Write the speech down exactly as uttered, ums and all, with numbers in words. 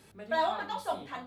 แปลว่ามันต้องส่งทัน